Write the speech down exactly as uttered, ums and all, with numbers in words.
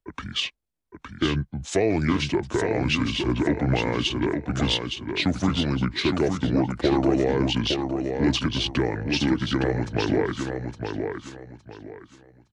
apiece. And following your stuff, God, honestly, has opened my eyes to that. Because so frequently we check off the work part of our lives is, let's get this done so that I can get on with my life.